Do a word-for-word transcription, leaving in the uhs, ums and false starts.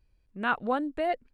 Not one bit.